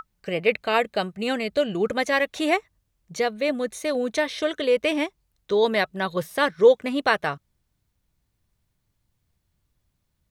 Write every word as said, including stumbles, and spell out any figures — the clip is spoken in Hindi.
क्रेडिट कार्ड कंपनियों ने तो लूट मचा रखी है। जब वे मुझसे ऊँचा शुल्क लेते हैं तो मैं अपना गुस्सा रोक नहीं पाता।